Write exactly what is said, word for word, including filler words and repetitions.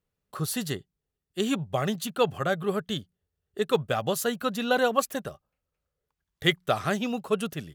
ଖୁସି ଯେ ଏହି ବାଣିଜ୍ୟିକ ଭଡ଼ାଗୃହଟି ଏକ ବ୍ୟାବସାୟିକ ଜିଲ୍ଲାରେ ଅବସ୍ଥିତ। ଠିକ୍ ତାହା ହିଁ ମୁଁ ଖୋଜୁଥିଲି।